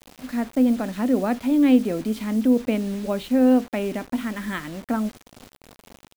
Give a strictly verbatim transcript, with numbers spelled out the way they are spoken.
คุณคะใจเย็นก่อนนะคะหรือว่าถ้ายังไงเดี๋ยวดิฉันดูเป็น voucher ไปรับประทานอาหารกลาง